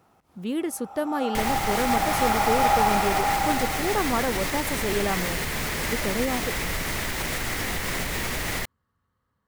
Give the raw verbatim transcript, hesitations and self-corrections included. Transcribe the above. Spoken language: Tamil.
வீடு சுத்தமா இல்லன்னு குறை மட்டும் சொல்லிட்டே இருக்க வேண்டியது. கொஞ்சம் கூட மாட ஒத்தாசை செய்யலாமே. அது கிடையாது.